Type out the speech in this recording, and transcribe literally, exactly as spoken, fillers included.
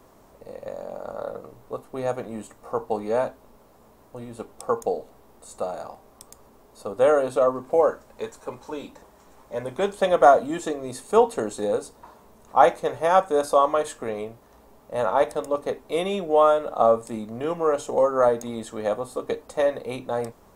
And let's, we haven't used purple yet. We'll use a purple style. So there is our report. It's complete. And the good thing about using these filters is I can have this on my screen and I can look at any one of the numerous order I Ds we have. Let's look at ten, eight, nine.